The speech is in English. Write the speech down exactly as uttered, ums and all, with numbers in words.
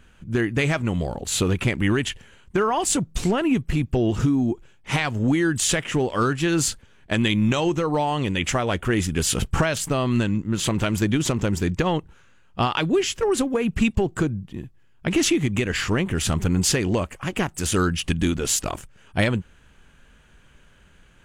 they have no morals, so they can't be reached. There are also plenty of people who have weird sexual urges, and they know they're wrong, and they try like crazy to suppress them. Then sometimes they do, sometimes they don't. Uh, I wish there was a way people could, I guess you could get a shrink or something and say, look, I got this urge to do this stuff. I haven't